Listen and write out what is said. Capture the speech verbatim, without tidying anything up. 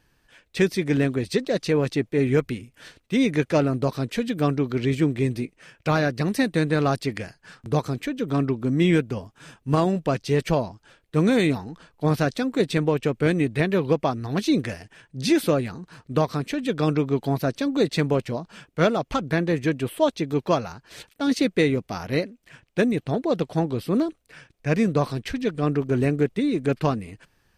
Chelsea language Jaja Chewache Pe Yopi, Dig Kalan Dokan Chuju Gandu Rijum Gendi, Daya Jangsen Tende Lachiga, Dokan Chuju Gandu Miyudo, Maumpa Checho, Dongayang, Gonsa Chankwe Chembo Chopeni Dende Gopa Nanshinga, Jisoyang, Dokan Chuju Gandu Gonsa Chankwe Chembocho, Perla Pat Dende Joju Sochi Gokola, Tangshe Pe Yopare, Deni Tombo the Congo Suna, Tarin Dokan Chuju Gandu language Gatoni.